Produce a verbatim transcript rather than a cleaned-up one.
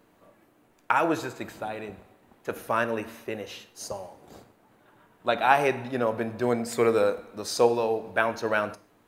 I was just excited to finally finish songs. Like I had, you know, been doing sort of the, the solo bounce around